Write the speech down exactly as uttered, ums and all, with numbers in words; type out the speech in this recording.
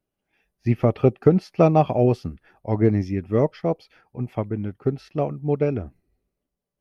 Sie vertritt Künstler nach außen, organisiert Workshops und verbindet Künstler und Modelle.